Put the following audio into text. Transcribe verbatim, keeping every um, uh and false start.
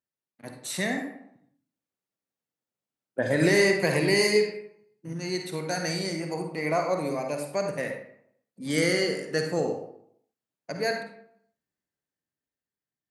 अच्छा, पहले पहले ये छोटा नहीं है, ये बहुत टेढ़ा और विवादास्पद है। ये देखो, अब यार